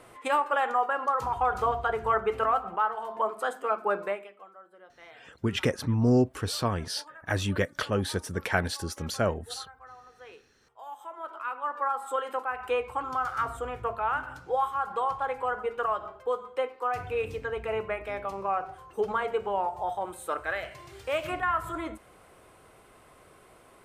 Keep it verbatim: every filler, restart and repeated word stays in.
which gets more precise as you get closer to the canisters themselves.